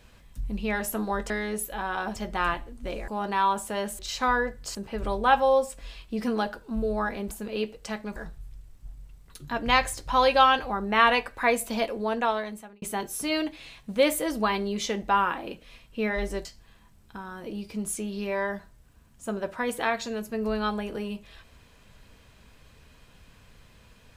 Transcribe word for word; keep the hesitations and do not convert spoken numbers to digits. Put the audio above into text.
And here are some more tiers uh, to that there. Analysis chart, some pivotal levels. You can look more into some ape technical. Up next, Polygon or Matic, price to hit one dollar and seventy cents soon. This is when you should buy. Here is it. Uh, you can see here some of the price action that's been going on lately.